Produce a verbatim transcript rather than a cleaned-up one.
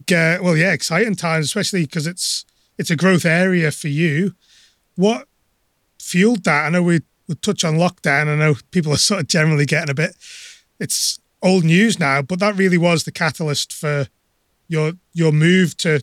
uh, well, yeah, exciting times, especially because it's it's a growth area for you. What fueled that? I know we we touch on lockdown. I know people are sort of generally getting a bit, it's old news now, but that really was the catalyst for your your move to